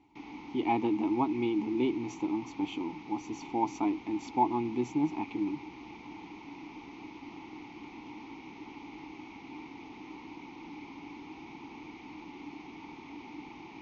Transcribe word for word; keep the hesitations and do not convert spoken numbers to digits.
He added that what made the late Mister Ng special was his foresight and spot-on business acumen.